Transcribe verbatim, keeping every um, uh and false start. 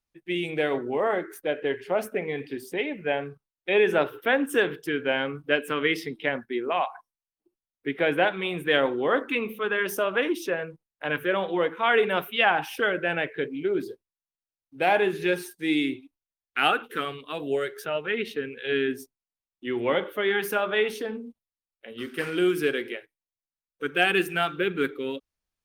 being their works that they're trusting in to save them, it is offensive to them that salvation can't be lost. Because that means they're working for their salvation, and if they don't work hard enough, yeah, sure, then I could lose it. That is just the outcome of work salvation, is you work for your salvation, and you can lose it again. But that is not biblical.